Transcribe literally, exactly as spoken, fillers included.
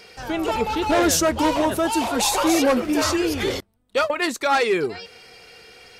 Counter-Strike Global Offensive for Steam on P C! Yo, what is Caillou?